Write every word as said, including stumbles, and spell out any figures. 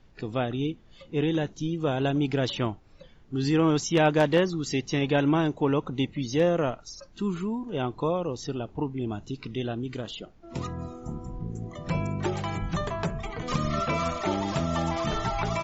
variées et relatives à la migration. Nous irons aussi à Agadez où se tient également un colloque depuis hier, toujours et encore sur la problématique de la migration.